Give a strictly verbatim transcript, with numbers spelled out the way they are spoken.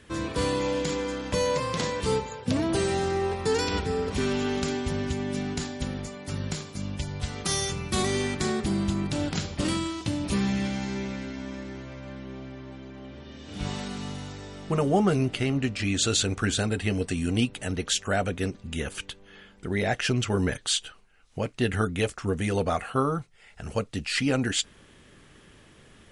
When a woman came to Jesus and presented him with a unique and extravagant gift, the reactions were mixed. What did her gift reveal about her, and what did she understand?